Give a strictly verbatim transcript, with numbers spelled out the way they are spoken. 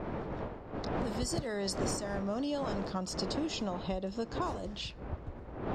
The Visitor is the ceremonial and constitutional head of the college.